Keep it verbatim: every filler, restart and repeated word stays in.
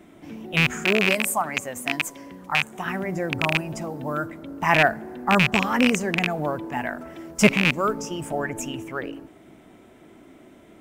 Improve insulin resistance, our thyroids are going to work better. Our bodies are going to work better to convert T four to T three.